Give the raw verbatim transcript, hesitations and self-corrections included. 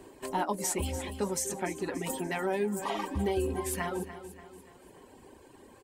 Uh, obviously, the horses are very good at making their own neighing sound.